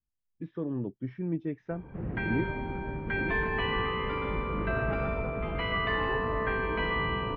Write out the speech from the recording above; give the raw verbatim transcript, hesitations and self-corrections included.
bir sorumluluk düşünmeyeceksem emir